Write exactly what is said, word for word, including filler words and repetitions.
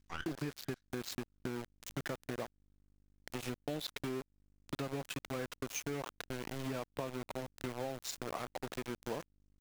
ouvrir cette, cette, ce café-là. Et je pense que tout d'abord, tu dois être sûr qu'il n'y a pas de concurrence à côté de toi.